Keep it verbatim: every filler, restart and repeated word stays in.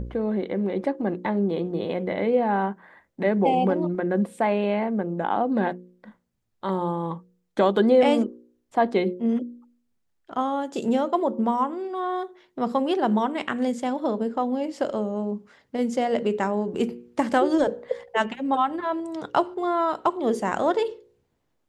Trưa thì em nghĩ chắc mình ăn nhẹ nhẹ để ờ, để bụng Xe đúng không? mình mình lên xe mình đỡ mệt. Ờ, Chỗ tự Ê, nhiên sao chị? ừ. Ờ, chị nhớ có một món ờ, nhưng mà không biết là món này ăn lên xe có hợp hay không ấy, sợ lên xe lại bị tàu bị tàu tháo rượt, là cái món um, ốc ờ, ốc nhồi sả ớt ấy.